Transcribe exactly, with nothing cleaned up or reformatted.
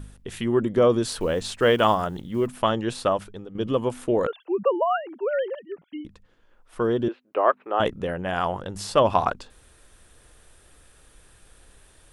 If you were to go this way, straight on, you would find yourself in the middle of a forest with the lion glaring at your feet, for it is dark night there now, and so hot.